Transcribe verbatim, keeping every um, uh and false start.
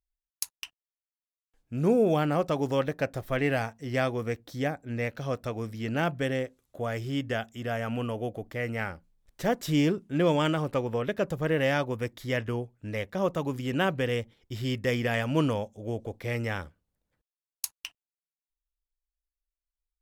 Nũ wanahota gũthondeka tabarĩra ya gũthekia na ĩkahota gũthiĩ na mbere kwa ihinda iraya mũno gũkũ Kenya? Churchill nĩwe wanahota gũthondeka tabarĩra ya gũthekia andũ na ĩkahota gũthiĩ na mbere ihinda iraya mũno gũkũ Kenya.